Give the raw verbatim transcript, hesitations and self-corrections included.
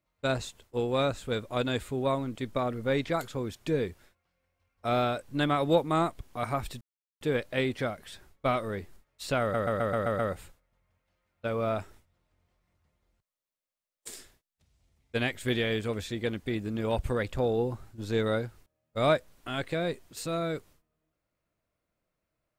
best or worst with. I know full well I'm going to do bad with Ajax. I always do. Uh, no matter what map, I have to do it. Ajax, Battery, Seraph. So, uh, the next video is obviously going to be the new Operator Zero. Right, okay, so